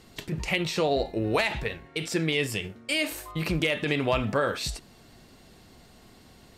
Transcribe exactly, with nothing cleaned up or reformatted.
potential weapon. It's amazing if you can get them in one burst.